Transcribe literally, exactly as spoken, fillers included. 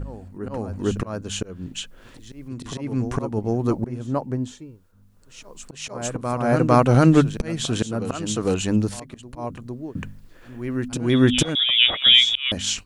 No, replied, no, the, replied the servants. It is even, it is even probable that we have not been seen. The shots were, the shots were about, fired about a hundred paces in advance of us in the thickest part of the wood. And we, ret we returned. Yes.